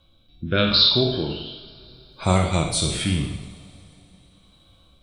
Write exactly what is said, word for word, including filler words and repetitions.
Bergskopos. Har Hatzofim.